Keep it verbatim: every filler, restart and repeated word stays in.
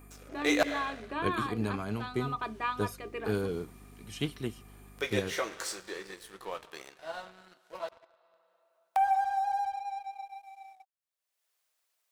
Ey, weil ich eben der Meinung bin, dass äh, geschichtlich der